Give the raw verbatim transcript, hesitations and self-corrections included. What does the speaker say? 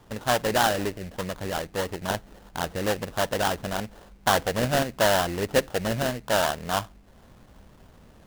มันเข้าไปได้หรือเห็นผลมันขยายตัวถูกไหมอาจจะเลือกมันเข้าไปได้ฉะนั้นเป่าผมให้แห้งก่อนหรือเช็ดผมให้แห้งก่อนเนาะ